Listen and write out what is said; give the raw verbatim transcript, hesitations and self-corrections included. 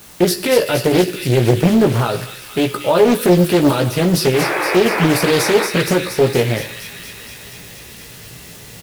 इसके अतिरिक्त ये विभिन्न भाग एक ऑयल फिल्म के माध्यम से एक दूसरे से पृथक होते हैं।